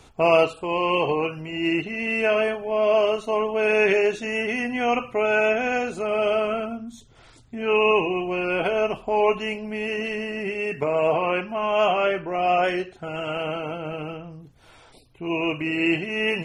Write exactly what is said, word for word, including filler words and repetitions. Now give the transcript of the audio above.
As for me, I was always in your presence. You were holding me by my right hand. To be